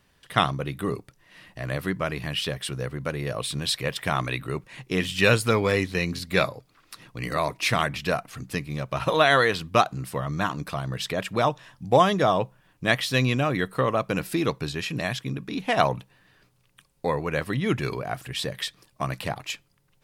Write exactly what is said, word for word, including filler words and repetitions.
comedy group. And everybody has sex with everybody else in a sketch comedy group. It's just the way things go. When you're all charged up from thinking up a hilarious button for a mountain climber sketch, well, boingo, next thing you know, you're curled up in a fetal position asking to be held. Or whatever you do after sex on a couch.